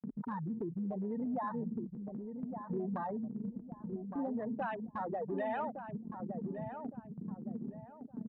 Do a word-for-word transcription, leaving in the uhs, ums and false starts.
อ่านที่สุดวันนี้หรือยังวันนี้หรือยังดูไหมดูไหมยังใจข่าวใหญ่อยู่แล้วข่าวใหญ่อยู่แล้วข่าวใหญ่อยู่แล้ว